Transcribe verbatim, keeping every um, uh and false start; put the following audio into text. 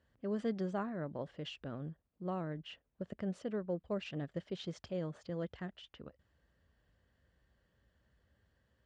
It was a desirable fishbone, large, with a considerable portion of the fish's tail still attached to it.